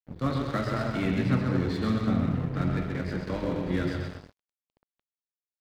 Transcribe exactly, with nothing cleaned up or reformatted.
en toda su casa y en esa proyección tan importante que hace todos los días